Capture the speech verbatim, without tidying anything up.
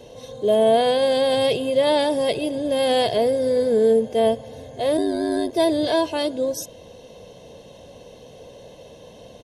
لا إله إلا أنت أنت الأحد